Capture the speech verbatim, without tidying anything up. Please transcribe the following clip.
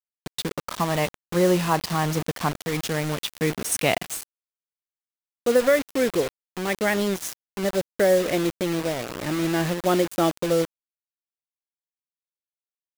to accommodate really hard times of the country during which food was scarce? Well, they're very frugal. My grannies never throw anything away. I mean, I have one example of